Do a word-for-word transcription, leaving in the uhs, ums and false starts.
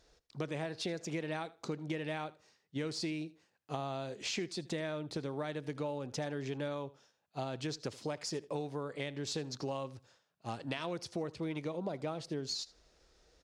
but they had a chance to get it out, couldn't get it out. Yossi uh, shoots it down to the right of the goal, and Tanner Jeannot uh, just deflects it over Anderson's glove. Uh, now it's four three, and you go, oh my gosh, there's